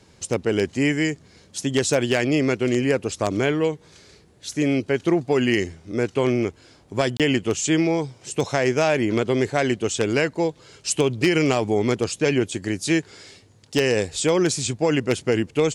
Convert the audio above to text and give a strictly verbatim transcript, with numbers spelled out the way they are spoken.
Στα Πελετίδη, στην Κεσαριανή με τον Ηλία το Σταμέλο, στην Πετρούπολη με τον Βαγγέλη το Σίμω, στο Χαϊδάρι με τον Μιχάλη το Σελέκο, στον Τύρναβο με τον Στέλιο Τσικριτσί και σε όλες τις υπόλοιπες περιπτώσεις